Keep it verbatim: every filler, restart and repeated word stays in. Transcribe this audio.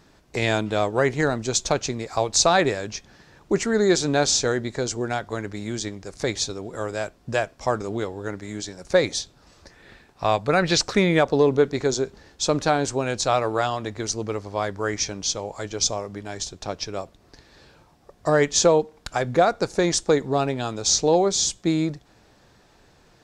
And uh, right here I'm just touching the outside edge, which really isn't necessary because we're not going to be using the face of the, or that, that part of the wheel. We're going to be using the face. Uh, but I'm just cleaning up a little bit because it, sometimes when it's out of round, it gives a little bit of a vibration, so I just thought it would be nice to touch it up. All right, so I've got the faceplate running on the slowest speed